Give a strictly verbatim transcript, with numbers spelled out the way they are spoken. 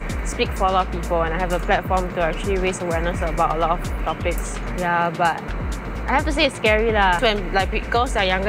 speak for a lot of people and I have a platform to actually raise awareness about a lot of topics. Yeah, but I have to say it's scary lah. When like girls are younger,